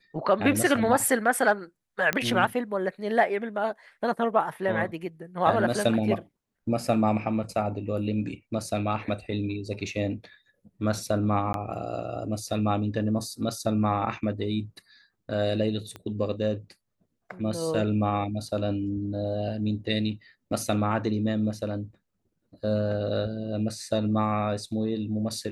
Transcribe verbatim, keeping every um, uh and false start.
وكان يعني بيمسك مثلا الممثل مثلا، ما يعملش معاه مم. فيلم ولا اتنين، لا يعمل معاه ثلاث اربع افلام اه عادي جدا. هو عمل يعني افلام مثل كتير. مع مثل مع محمد سعد اللي هو الليمبي، مثل مع احمد حلمي زكي شان، مثل مع مثل مع مين تاني، مس- مثل مع احمد عيد، آه، ليلة سقوط بغداد. اه. مثل مع مثلا آه، مين تاني، مثل مع عادل امام مثلا. آه، مثل مع اسمه ايه الممثل